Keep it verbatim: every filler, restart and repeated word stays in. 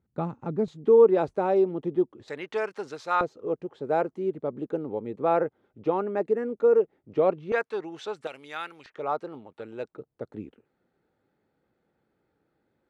کَہہ اگست دۄہ ریاستہائے متحدہُک سینیٹر تہٕ زٕ ساس أٹھُک صدارتی ریپبلکن وۄمیدوار جان مکینَن کٔر جارجیا تہٕ روسس درمیان مشکلاتن مُتعلق تقریر۔